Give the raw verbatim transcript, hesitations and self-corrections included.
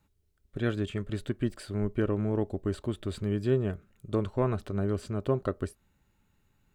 Прежде чем приступить к своему первому уроку по искусству сновидения, Дон Хуан остановился на том, как постепенно